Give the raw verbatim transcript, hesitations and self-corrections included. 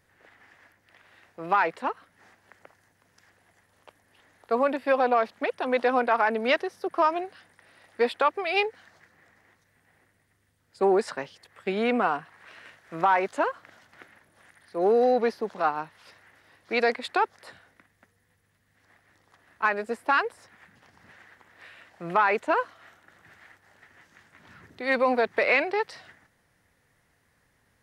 Weiter. Der Hundeführer läuft mit, damit der Hund auch animiert ist zu kommen. Wir stoppen ihn. So ist recht. Prima. Weiter. So bist du brav. Wieder gestoppt. Eine Distanz. Weiter. Die Übung wird beendet.